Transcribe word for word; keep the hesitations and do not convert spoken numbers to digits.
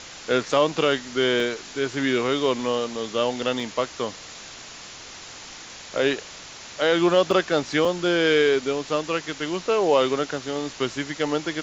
el soundtrack de, de ese videojuego no, nos da un gran impacto. ¿Hay, ¿hay alguna otra canción de, de un soundtrack que te gusta o alguna canción específicamente que